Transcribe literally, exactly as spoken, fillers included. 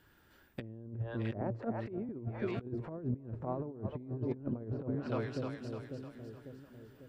And, and that's up to you. As far as being a follower of Jesus, doing it by yourself, yourself, yourself, yourself, yourself, yourself.